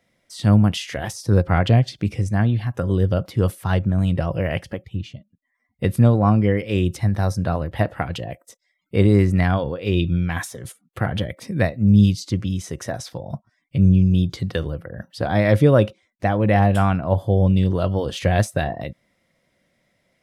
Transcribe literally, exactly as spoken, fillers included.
so much stress to the project because now you have to live up to a five million dollars expectation. It's no longer a ten thousand dollars pet project. It is now a massive project that needs to be successful and you need to deliver. So I, I feel like that would add on a whole new level of stress that